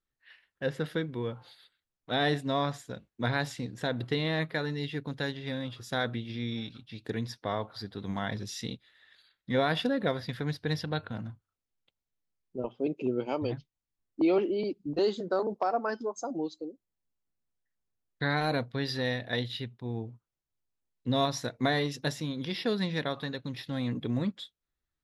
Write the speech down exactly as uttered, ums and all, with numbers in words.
Essa foi boa. Mas, nossa, mas assim, sabe, tem aquela energia contagiante, sabe, de, de grandes palcos e tudo mais, assim. Eu acho legal, assim, foi uma experiência bacana, Não, foi incrível, né? realmente. E, eu, e desde então não para mais de lançar música, né? Cara, pois é, aí tipo, nossa, mas assim, de shows em geral tu ainda continua indo muito?